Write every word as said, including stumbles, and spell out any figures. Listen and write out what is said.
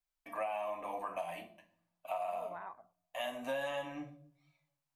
ground overnight. Uh, oh, wow. And then